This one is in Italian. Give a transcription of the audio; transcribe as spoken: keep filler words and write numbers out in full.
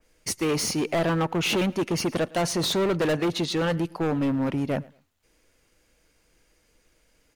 stessi erano coscienti che si trattasse solo della decisione di come morire.